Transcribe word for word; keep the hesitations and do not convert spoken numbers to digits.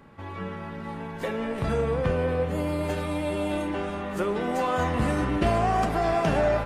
And hurting the one who never